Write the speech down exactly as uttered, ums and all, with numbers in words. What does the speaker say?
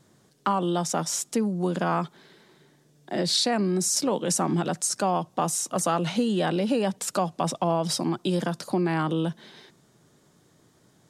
alla så här stora eh, känslor i samhället skapas, alltså all helighet skapas av sån irrationell